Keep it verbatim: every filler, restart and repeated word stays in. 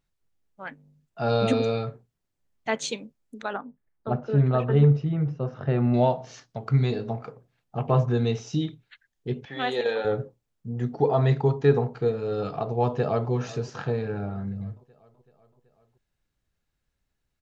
Ouais. Du coup, Euh, ta team. Voilà. la Donc, euh, team, tu vas la choisir. Dream Team, ça serait moi. Donc, mais, donc à la place de Messi. Et Ouais, puis, c'est ça. euh, du coup, à mes côtés, donc euh, à droite et à gauche, ce serait, euh,